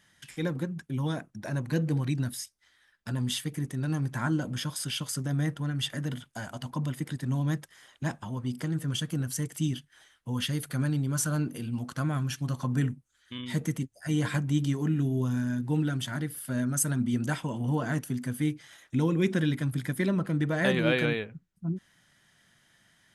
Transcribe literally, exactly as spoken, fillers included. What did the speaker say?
مشكله بجد، اللي هو انا بجد مريض نفسي. انا مش فكره ان انا متعلق بشخص، الشخص ده مات وانا مش قادر آه، اتقبل فكره ان هو مات. لا، هو بيتكلم في مشاكل نفسيه كتير. هو شايف كمان ان مثلا المجتمع مش متقبله. امم. حته ان اي حد يجي يقول له آه، جمله مش عارف، آه، مثلا بيمدحه او هو قاعد في الكافيه، اللي هو الويتر اللي كان في الكافيه لما كان بيبقى قاعد ايوه ايوه وكان ايوه.